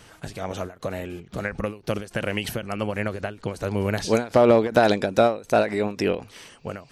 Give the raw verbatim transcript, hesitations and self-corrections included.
Así que vamos a hablar con el, con el productor de este remix, Fernando Moreno. ¿Qué tal? ¿Cómo estás? Muy buenas. Buenas, Pablo. ¿Qué tal? Encantado de estar aquí contigo. Bueno,